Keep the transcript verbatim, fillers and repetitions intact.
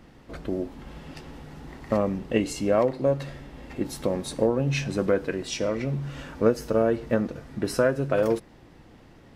to um, A C outlet. It turns orange, the battery is charging. Let's try, and besides it I also